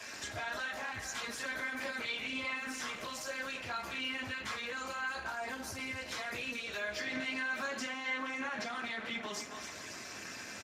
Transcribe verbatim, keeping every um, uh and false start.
Bad hacks, Instagram comedians. People say we copy and agree a lot. I don't see the candy either. Dreaming of a day when I don't hear people